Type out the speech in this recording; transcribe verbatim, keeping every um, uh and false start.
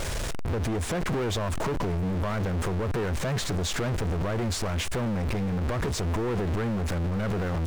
But the effect wears off quickly when you buy them for what they are thanks to the strength of the writing slash filmmaking and the buckets of gore they bring with them whenever they're on